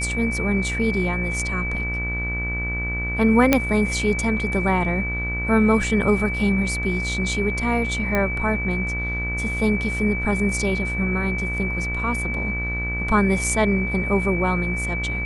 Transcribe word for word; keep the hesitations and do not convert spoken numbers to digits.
remonstrance or entreaty on this topic. And when at length she attempted the latter, her emotion overcame her speech, and she retired to her apartment to think, if in the present state of her mind to think was possible, upon this sudden and overwhelming subject.